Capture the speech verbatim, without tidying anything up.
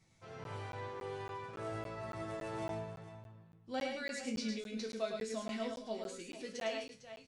Labor is continuing to focus on health policy for days.